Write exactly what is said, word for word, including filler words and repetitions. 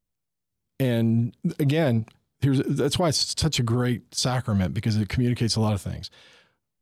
And again, here's, that's why it's such a great sacrament, because it communicates a lot of things.